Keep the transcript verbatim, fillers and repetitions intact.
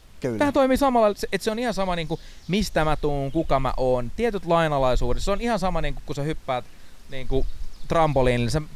Kyllä. Tämä toimii samalla, että se on ihan sama, niin kuin, mistä mä tuun, kuka mä oon, tietyt lainalaisuudet. Se on ihan sama, niin kuin, kun sä hyppäät niin kuin trampoliinille. Sä